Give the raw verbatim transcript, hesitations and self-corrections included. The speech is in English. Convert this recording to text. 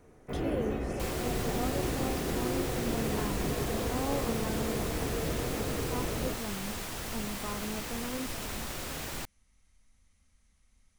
Caves with the waterfall falling from their mountains were all along the lake, at the top of the ground, on the bottom of the limestone.